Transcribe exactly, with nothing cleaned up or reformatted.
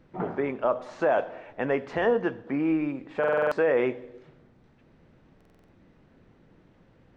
being upset, and they tended to be, shall I say,